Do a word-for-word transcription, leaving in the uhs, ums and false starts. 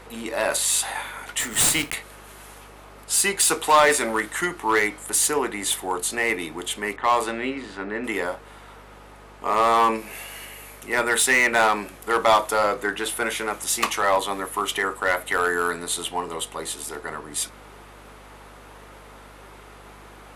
E S, to seek seek supplies and recuperate facilities for its navy, which may cause unease in India. Um, yeah, they're saying um, they're about uh, they're just finishing up the sea trials on their first aircraft carrier, and this is one of those places they're going to resupply.